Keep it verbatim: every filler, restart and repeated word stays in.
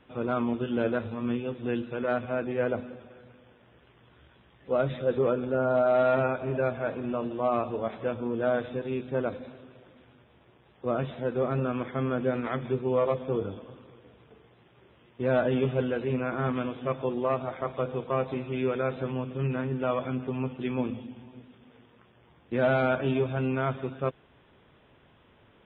فلا مضل له ومن يضلل فلا هادي له، وأشهد أن لا إله إلا الله وحده لا شريك له، وأشهد أن محمدا عبده ورسوله. يا أيها الذين آمنوا اتقوا الله حق تقاته ولا تموتن إلا وأنتم مسلمون. يا أيها الناس اتقوا